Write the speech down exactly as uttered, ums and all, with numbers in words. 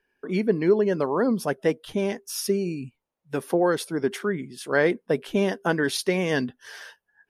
even newly in the rooms, like they can't see the forest through the trees, right? They can't understand